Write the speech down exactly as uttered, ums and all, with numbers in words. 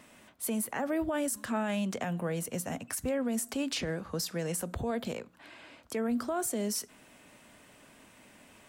Since everyone is kind and Grace is an experienced teacher who's really supportive, during classes,